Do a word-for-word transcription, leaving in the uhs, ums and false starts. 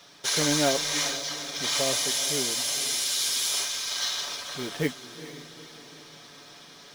Coming up the plastic tube. So take